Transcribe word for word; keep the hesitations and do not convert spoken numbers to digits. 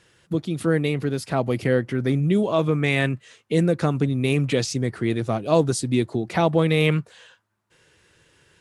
looking for a name for this cowboy character. They knew of a man in the company named Jesse McCrea. They thought, oh, this would be a cool cowboy name.